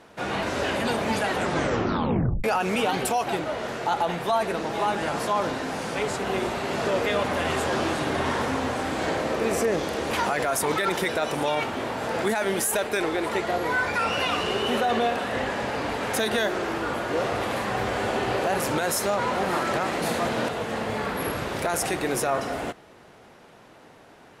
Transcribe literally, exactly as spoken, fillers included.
On me, I'm talking, I, I'm vlogging, I'm a vlogger, I'm sorry. Basically, go get off that What is it? Alright guys, so we're getting kicked out the mall. We haven't even stepped in, we're getting kicked out of it. Peace out, man. Take care. That is messed up. Oh my god. Guy's kicking us out.